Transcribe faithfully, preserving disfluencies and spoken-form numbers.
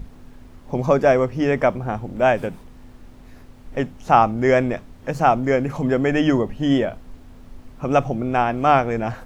ผมเข้าใจว่าพี่จะกลับมาหาผมได้แต่ไอ้สามเดือนเนี่ยไอ้สามเดือนที่ผมจะไม่ได้อยู่กับพี่อ่ะสำหรับผมมันนานมากเลยนะ